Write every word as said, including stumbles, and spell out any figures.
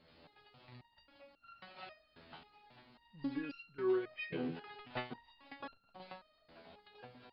this direction.